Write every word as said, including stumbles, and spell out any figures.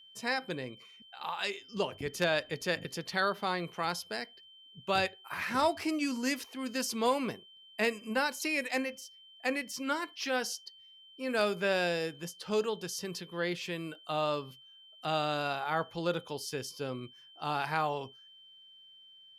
it's happening. I look, it's a it's a it's a terrifying prospect, but how can you live through this moment and not see it? And it's and it's not just, you know, the this total disintegration of uh, our political system, uh, how